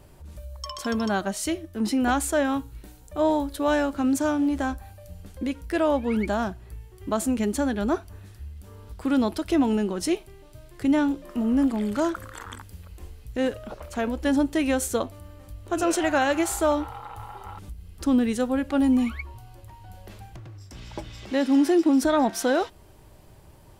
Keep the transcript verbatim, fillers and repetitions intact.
젊은 아가씨? 음식 나왔어요. 어, 좋아요. 감사합니다. 미끄러워 보인다. 맛은 괜찮으려나? 굴은 어떻게 먹는 거지? 그냥 먹는 건가? 으, 잘못된 선택이었어. 화장실에 가야겠어. 돈을 잊어버릴 뻔했네. 내 동생 본 사람 없어요?